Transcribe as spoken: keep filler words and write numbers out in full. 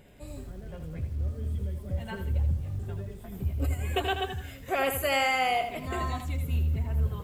And that's again. Yeah, don't press again. Press it. And then adjust your seat. It has a little